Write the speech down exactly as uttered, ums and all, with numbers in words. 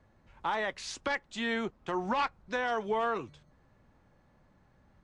I expect you to rock their world.